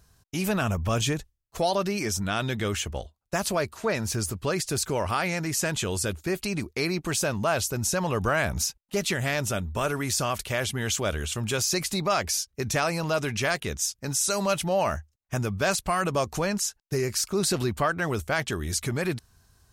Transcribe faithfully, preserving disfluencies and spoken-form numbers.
Even on a budget, quality is non-negotiable. That's why Quince is the place to score high-end essentials at fifty to eighty percent less than similar brands. Get your hands on buttery soft cashmere sweaters from just sixty bucks, Italian leather jackets, and so much more. And the best part about Quince, they exclusively partner with factories committed.